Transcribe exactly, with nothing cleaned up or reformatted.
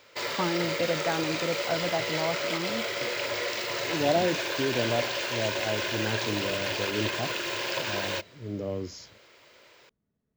try and get it done and get it over that last line. What I did a lot was I imagine the, the impact uh, in those